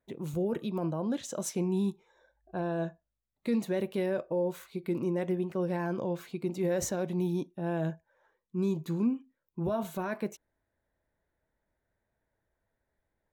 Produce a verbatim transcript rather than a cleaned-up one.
voor iemand anders. Als je niet uh, kunt werken of je kunt niet naar de winkel gaan of je kunt je huishouden niet, uh, niet doen. Wat vaak het